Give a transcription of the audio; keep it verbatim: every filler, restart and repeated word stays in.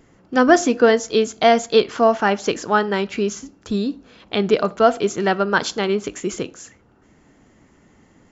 Number sequence is S eight four five six one nine three T and date of birth is eleven March nineteen sixty six